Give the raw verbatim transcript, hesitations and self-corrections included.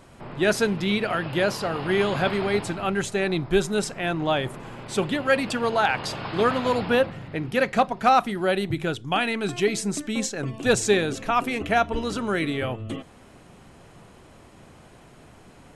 Yes, indeed, our guests are real heavyweights in understanding business and life. So get ready to relax, learn a little bit, and get a cup of coffee ready, because my name is Jason Spiess, and this is Coffee and Capitalism Radio.